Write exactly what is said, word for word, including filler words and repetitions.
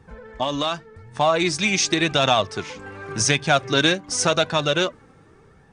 Allah faizli işleri daraltır. Zekatları, sadakaları